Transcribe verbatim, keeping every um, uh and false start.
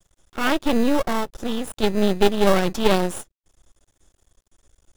Hi, can you all please give me video ideas?